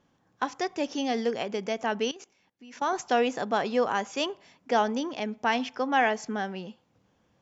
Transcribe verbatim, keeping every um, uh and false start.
after taking a look at the database, we found stories about Yeo Ah Seng Gao Ning and Punch Coomaraswamy